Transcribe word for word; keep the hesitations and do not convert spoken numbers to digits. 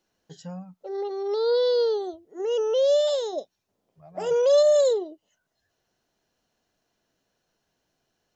अच्छा mini mini mini